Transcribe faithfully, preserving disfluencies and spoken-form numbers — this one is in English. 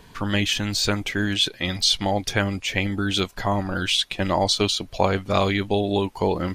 Information centers and small-town chambers of commerce can also supply valuable local information.